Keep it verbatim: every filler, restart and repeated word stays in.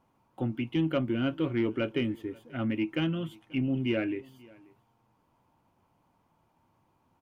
Compitió en campeonatos rioplatenses, americanos y mundiales.